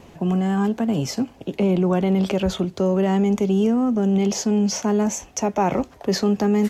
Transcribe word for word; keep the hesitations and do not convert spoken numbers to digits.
comuna de Valparaíso, el lugar en el que resultó gravemente herido don Nelson Salas Chaparro, presuntamente